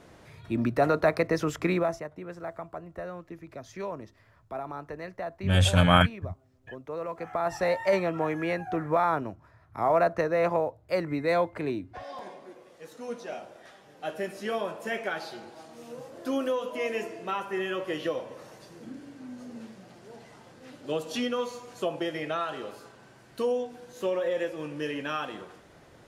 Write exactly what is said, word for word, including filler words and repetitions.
invitándote a que te suscribas y actives la campanita de notificaciones para mantenerte activo activa con todo lo que pase en el movimiento urbano. Ahora te dejo el videoclip. Escucha, atención, Tekashi. Tú no tienes más dinero que yo. Los chinos son billonarios. Tú solo eres un millonario.